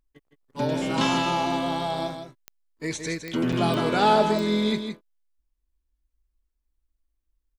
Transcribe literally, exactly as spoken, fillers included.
rosa, e se tu lavoravi